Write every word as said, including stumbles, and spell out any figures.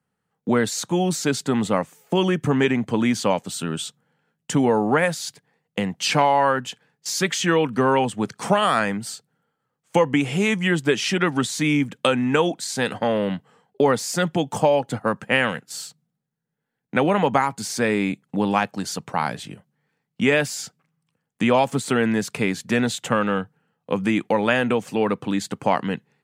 where school systems are fully permitting police officers to arrest and charge six-year-old girls with crimes for behaviors that should have received a note sent home or a simple call to her parents. Now, what I'm about to say will likely surprise you. Yes, the officer in this case, Dennis Turner of the Orlando, Florida Police Department,